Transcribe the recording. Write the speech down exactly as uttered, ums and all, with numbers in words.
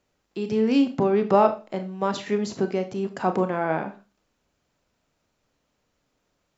Idili Boribap and Mushroom Spaghetti Carbonara